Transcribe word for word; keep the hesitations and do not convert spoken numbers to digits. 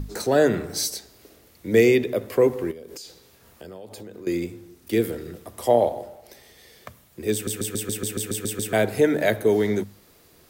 cleansed, made appropriate, and ultimately given a call. And his had him echoing the